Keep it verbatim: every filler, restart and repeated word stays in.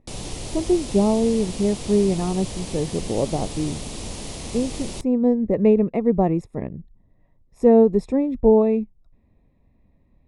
Something jolly and carefree and honest and sociable about the ancient seaman that made him everybody's friend. So the strange boy